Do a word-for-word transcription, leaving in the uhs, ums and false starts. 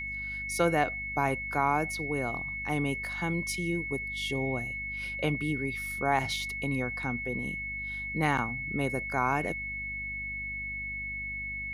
so that by God's will I may come to you with joy and be refreshed in your company. Now may the God of